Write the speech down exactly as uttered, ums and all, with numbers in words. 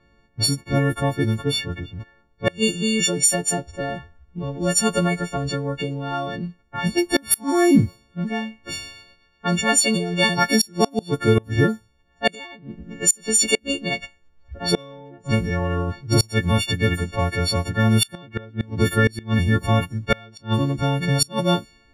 I think Laura copied and pushed everything. But he, he usually sets up the... Well, let's hope the microphones are working well, and... I think they're fine. Okay. I'm trusting you again. I guess the levels look good over here. Again, the sophisticated beatnik. So, maybe I ought to just take much to get a good podcast off the ground. This kind of drives me a little bit crazy when I hear pod bad sound on the podcast. How about...